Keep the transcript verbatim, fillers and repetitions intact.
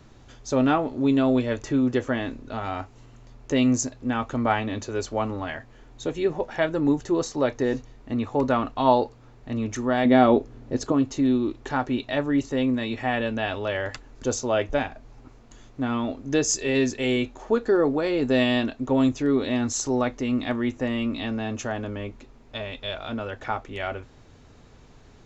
So now we know we have two different uh, things now combined into this one layer. So if you have the move tool selected and you hold down Alt and you drag out, it's going to copy everything that you had in that layer just like that. Now this is a quicker way than going through and selecting everything and then trying to make a, a, another copy out of it.